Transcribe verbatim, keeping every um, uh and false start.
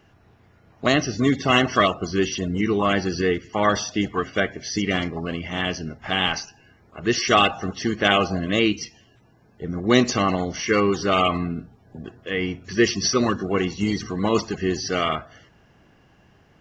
Lance's new time trial position utilizes a far steeper effective seat angle than he has in the past. Uh, this shot from two thousand eight in the wind tunnel shows um, a position similar to what he's used for most of his uh,